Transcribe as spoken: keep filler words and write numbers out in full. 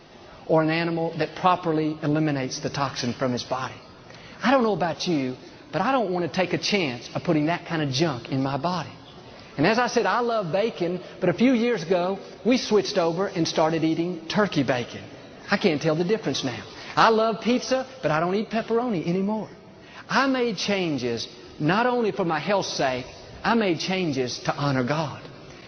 or an animal that properly eliminates the toxin from his body. I don't know about you, but I don't want to take a chance of putting that kind of junk in my body. And as I said, I love bacon, but a few years ago, we switched over and started eating turkey bacon. I can't tell the difference now. I love pizza, but I don't eat pepperoni anymore. I made changes not only for my health's sake, I made changes to honor God.